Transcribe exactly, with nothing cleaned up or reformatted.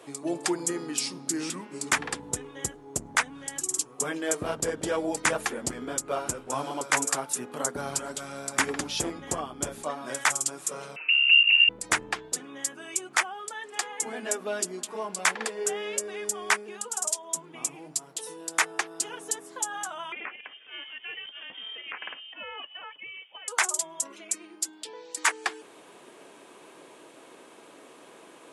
Won't name me Shuperu. Whenever baby I will be a friend, me meba. Wa mama ponkati praga. You mushimpa mefa, mefa, mefa. Whenever you call my name, whenever you call my name, baby, won't you hold me? Yes, it's hard. Hold me.